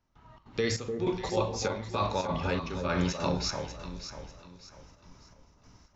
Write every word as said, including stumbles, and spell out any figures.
There is a food court selling Bak Kwa behind Giovanni's house.